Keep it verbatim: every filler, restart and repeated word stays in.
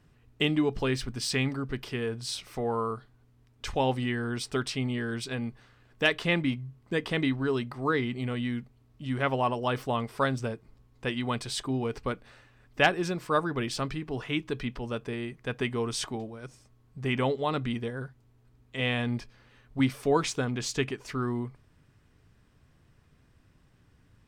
into a place with the same group of kids for twelve years, thirteen years, and that can be that can be really great. You know, you you have a lot of lifelong friends that, that you went to school with, but that isn't for everybody. Some people hate the people that they that they go to school with. They don't want to be there, and we force them to stick it through